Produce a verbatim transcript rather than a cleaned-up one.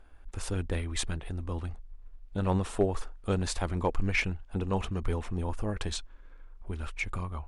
The third day we spent in the building, and on the fourth, Ernest having got permission and an automobile from the authorities, we left Chicago.